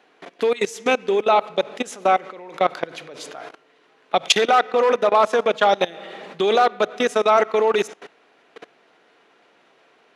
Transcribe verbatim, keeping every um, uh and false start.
तो इसमें दो लाख बत्तीस हजार करोड़ का खर्च बचता है। अब छह लाख करोड़ दवा से बचा लें, दो लाख बत्तीस हजार करोड़ इस